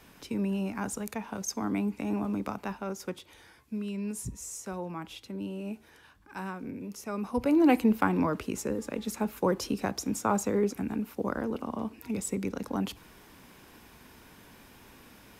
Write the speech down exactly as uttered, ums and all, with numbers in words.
to me as like a housewarming thing when we bought the house, which means so much to me. Um, so I'm hoping that I can find more pieces. I just have four teacups and saucers and then four little, I guess they'd be like lunch.